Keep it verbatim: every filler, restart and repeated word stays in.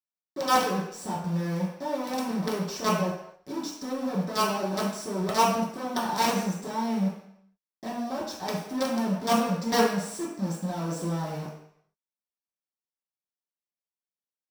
Father, sobbed Mary, I am in great trouble. Each day that thou I loved so well before my eyes is dying, and much I fear my brother dear in sickness now is lying.